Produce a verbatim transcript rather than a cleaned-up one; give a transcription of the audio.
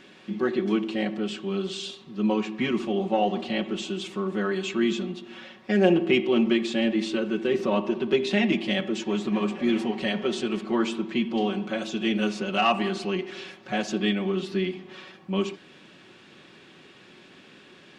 Bricket Wood campus was the most beautiful of all the campuses for various reasons. And then the people in Big Sandy said that they thought that the Big Sandy campus was the most beautiful campus. And of course, the people in Pasadena said, obviously, Pasadena was the most